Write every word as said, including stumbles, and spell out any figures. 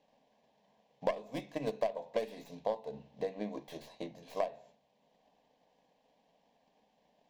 But if we think the type of pleasure is important, then we would choose Haydn's life.